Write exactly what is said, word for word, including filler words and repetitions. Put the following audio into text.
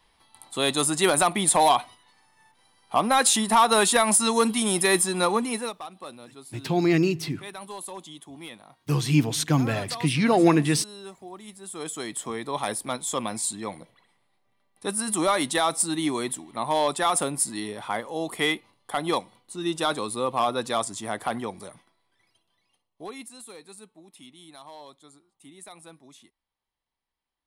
所以就是基本上必抽啊。好，那其他的像是温蒂尼这一支呢，温蒂尼这个版本呢，就是 They told me I need to. 可以当做收集图面啊。Those evil scumbags, because you don't want to just. 活力之水水锤都还是蛮算蛮实用的。这支主要以加智力为主，然后加成值也还 OK， 堪用。智力加 百分之九十二， 再加十七还堪用这样。活力之水就是补体力，然后就是体力上升补血。